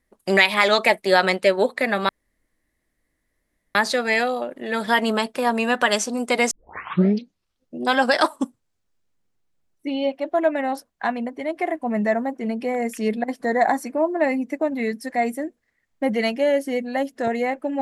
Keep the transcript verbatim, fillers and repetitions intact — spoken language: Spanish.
No es algo que activamente busque, nomás yo veo los animes que a mí me parecen interesantes, no los veo. Sí, es que por lo menos a mí me tienen que recomendar o me tienen que decir la historia, así como me lo dijiste con Jujutsu Kaisen, me tienen que decir la historia como